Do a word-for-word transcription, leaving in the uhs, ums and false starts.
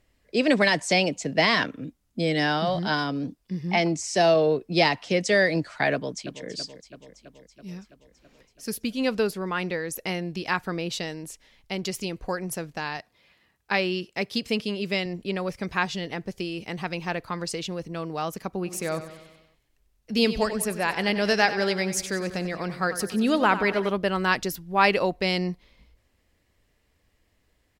even if we're not saying it to them, you know? Mm-hmm. Um, mm-hmm. And so, yeah, kids are incredible teachers. Yeah. So speaking of those reminders and the affirmations and just the importance of that, I, I keep thinking even, you know, with compassion and empathy and having had a conversation with Noan Wells a couple weeks ago, the importance of that. And I know that that really rings true within your own heart. So can you elaborate a little bit on that? Just wide open.